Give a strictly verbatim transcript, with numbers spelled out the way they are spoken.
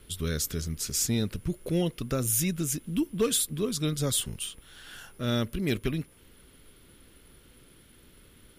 do S trezentos e sessenta por conta das idas, do, dois, dois grandes assuntos. Uh, primeiro, pelo